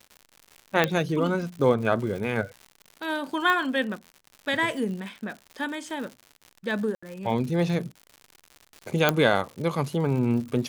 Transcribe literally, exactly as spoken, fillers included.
ใช่ใช่คิดคุณว่าน่าจะโดนยาเบื่อแน่เลยเออคุณว่ามันเป็นแบบไปได้อื่นไหมแบบถ้าไม่ใช่แบบยาเบื่ออะไรเงี้ยของที่ไม่ใช่คือยาเบื่อด้วยความที่มันเป็น